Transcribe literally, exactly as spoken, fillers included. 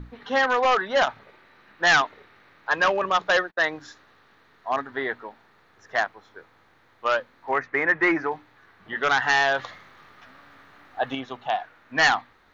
Camera loaded, yeah. Now, I know one of my favorite things on the vehicle is capless fill. But, of course, being a diesel, you're going to have a diesel cap. Now,